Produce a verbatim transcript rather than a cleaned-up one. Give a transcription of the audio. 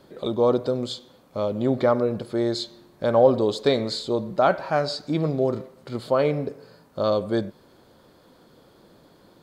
algorithms, uh, new camera interface, and all those things. So that has even more refined uh, with